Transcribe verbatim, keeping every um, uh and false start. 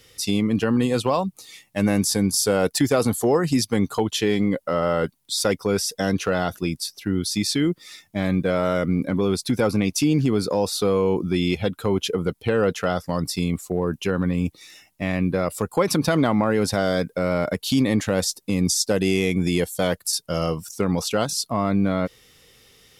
team in Germany as well. And then since uh, two thousand four, he's been coaching uh, cyclists and triathletes through Sisu. And um, I believe it was two thousand eighteen, he was also the head coach of the para triathlon team for Germany. And uh, for quite some time now, Mario's had uh, a keen interest in studying the effects of thermal stress on uh,